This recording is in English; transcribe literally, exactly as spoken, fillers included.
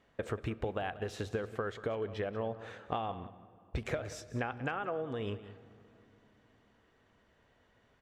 for people that this is their first go in general, um, because not not only